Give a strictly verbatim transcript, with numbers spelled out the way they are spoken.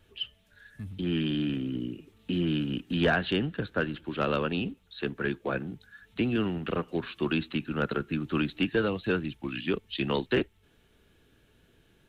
Mm-hmm. I, i, i hi ha gent que està disposada a venir sempre i quan tingui un recurs turístic i un atractiu turístic a la seva disposició. Si no el té,